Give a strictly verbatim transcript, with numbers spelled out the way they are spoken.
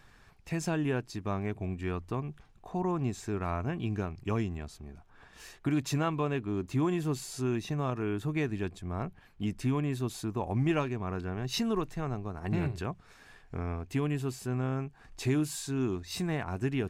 테살리아 지방의 공주였던 코로니스라는 인간 여인이었습니다. 그리고 지난번에 그 디오니소스 신화를 소개해드렸지만 이 디오니소스도 엄밀하게 말하자면 신으로 태어난 건 아니었죠. 음. 어, 디오니소스는 제우스 신의 아들이었